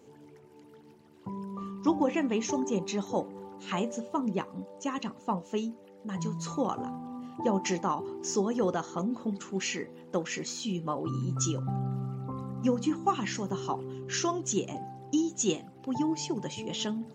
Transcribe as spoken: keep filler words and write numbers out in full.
如果认为双减之后孩子放养，家长放飞，那就错了。要知道，所有的横空出世都是蓄谋已久。有句话说得好，双减，一减不优秀的学生，